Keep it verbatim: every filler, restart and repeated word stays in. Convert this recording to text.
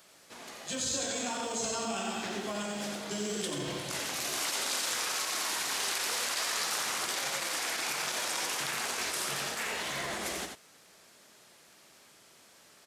Diyos na ginagawa sa laman at ipanang deliryo.